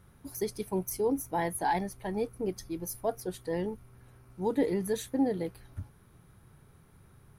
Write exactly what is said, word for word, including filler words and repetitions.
sich die Funktionsweise eines Planetengetriebes vorzustellen, wurde Ilse schwindelig.